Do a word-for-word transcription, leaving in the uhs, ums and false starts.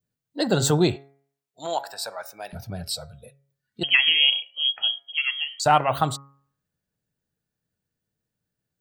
نقدر نسويه مو وقت سبعة ثمانية وثمانية تسعة بالليل الساعة أربعة خمسة